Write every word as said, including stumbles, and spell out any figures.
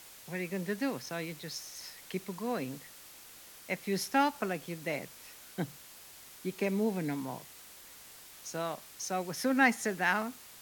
what are you going to do? So you just keep going. If you stop, like you're dead. You can't move no more. So, so as soon as I sit down,